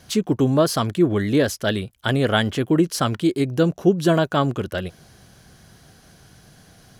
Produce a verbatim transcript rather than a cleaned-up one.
ची कुटुंबां सामकीं व्हडलीं आसतालीं आनी रांदचे कुडींत सामकीं एकदम खूब जाणां काम करतालीं.